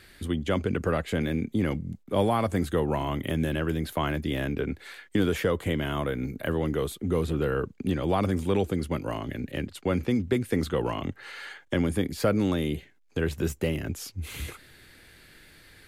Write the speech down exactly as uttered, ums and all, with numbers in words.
We jump into production and, you know, a lot of things go wrong and then everything's fine at the end. And, you know, the show came out and everyone goes, goes to their, you know, a lot of things, little things went wrong. And, and it's when thing, big things go wrong. And when things, suddenly there's this dance